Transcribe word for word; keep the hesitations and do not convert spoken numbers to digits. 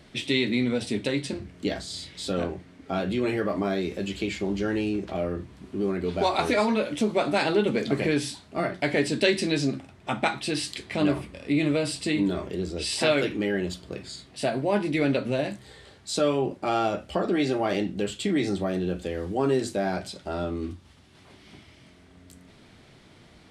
You study at the University of Dayton? Yes. So, uh, do you want to hear about my educational journey, or do we want to go back? Well, I think I want to talk about that a little bit, because... Okay. All right. Okay, so Dayton isn't a Baptist kind no. of university? No, it is a Catholic so, Marianist place. So, why did you end up there? So, uh, part of the reason why... And there's two reasons why I ended up there. One is that... Um,